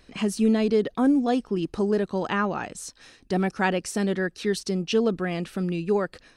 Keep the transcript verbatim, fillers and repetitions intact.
has united unlikely political allies. Democratic Senator Kirsten Gillibrand from New York